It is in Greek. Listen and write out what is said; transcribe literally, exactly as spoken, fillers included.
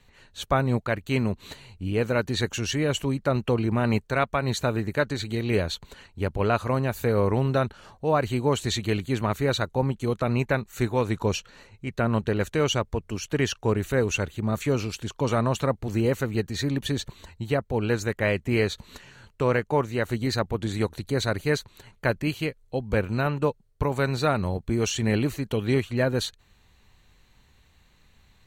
σπάνιου καρκίνου. Η έδρα της εξουσίας του ήταν το λιμάνι Τράπανη στα δυτικά της Σικελίας. Για πολλά χρόνια θεωρούνταν ο αρχηγός της σικελικής μαφίας ακόμη και όταν ήταν φυγόδικος. Ήταν ο τελευταίος από τους τρεις κορυφαίους αρχιμαφιόζους της Κόζα Νόστρα που διέφευγε της σύλληψης για πολλές δεκαετίες. Το ρεκόρ διαφυγής από τις διοκτικές αρχές κατήχε ο Μπερνάντο Προβενζάνο, ο οποίος συνελήφθη το δύο χιλιάδες